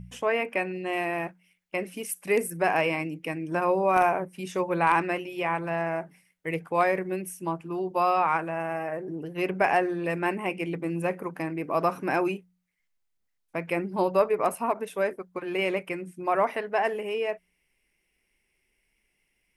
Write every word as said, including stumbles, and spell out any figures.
شوية كان كان في ستريس بقى، يعني كان اللي هو في شغل عملي على requirements مطلوبة، على غير بقى المنهج اللي بنذاكره كان بيبقى ضخم قوي. فكان الموضوع بيبقى صعب شوية في الكلية، لكن في مراحل بقى اللي هي